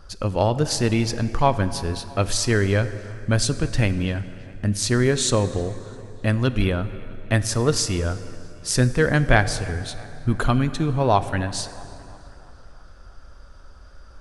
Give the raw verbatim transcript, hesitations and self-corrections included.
of all the cities and provinces of Syria, Mesopotamia, and Syria Sobal, and Libya, and Cilicia, sent their ambassadors, who coming to Holofernes